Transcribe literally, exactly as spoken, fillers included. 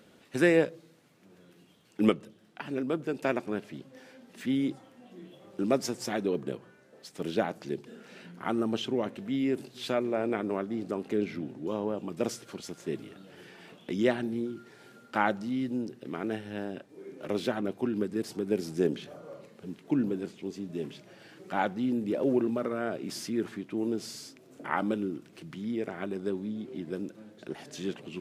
هذا المبدأ. احنا المبدأ انطلقنا فيه في المدرسة سعادة وابناوة استرجاع التلاميذ. عندنا مشروع كبير ان شاء الله نعنوا عليه دون خمسة جور وهو مدرسة الفرصة الثانية. يعني قاعدين معناها رجعنا كل مدارس مدارس دامجة، كل مدارس تونسية دامجة. قاعدين لأول مرة يصير في تونس عمل كبير على ذوي إذا الاحتياجات